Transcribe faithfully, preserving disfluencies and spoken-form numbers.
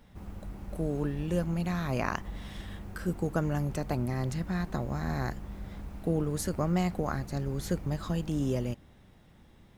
กูเลือกไม่ได้อ่ะคือกูกำลังจะแต่งงานใช่ป่ะแต่ว่ากูรู้สึกว่าแม่กูอาจจะรู้สึกไม่ค่อยดีอะไร